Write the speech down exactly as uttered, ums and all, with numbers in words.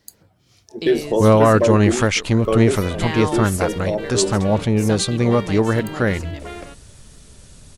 is... Well, our Johnny Fresh came up to me for the twentieth time that night, this time wanting to know something about the overhead crane.